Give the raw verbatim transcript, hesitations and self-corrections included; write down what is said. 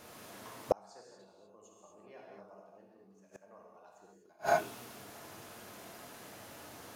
Bach se trasladó con su familia a un apartamento muy cercano al Palacio Ducal.